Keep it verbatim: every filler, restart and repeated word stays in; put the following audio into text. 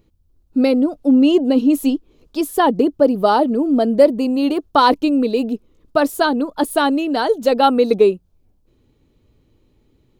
ਮੈਨੂੰ ਉਮੀਦ ਨਹੀਂ ਸੀ ਕੀ ਸਾਡੇ ਪਰਿਵਾਰ ਨੂੰ ਮੰਦਰ ਦੇ ਨੇੜੇ ਪਾਰਕਿੰਗ ਮਿਲੇਗੀ, ਪਰ ਸਾਨੂੰ ਆਸਾਨੀ ਨਾਲ ਜਗ੍ਹਾ ਮਿਲ ਗਈ।